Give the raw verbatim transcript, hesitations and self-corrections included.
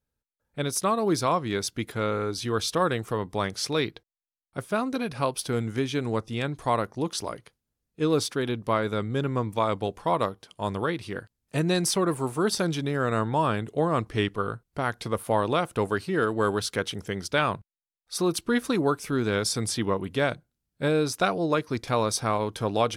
And it's not always obvious because you are starting from a blank slate. I found that it helps to envision what the end product looks like, illustrated by the minimum viable product on the right here, and then sort of reverse engineer in our mind or on paper back to the far left over here where we're sketching things down. So let's briefly work through this and see what we get, as that will likely tell us how to logically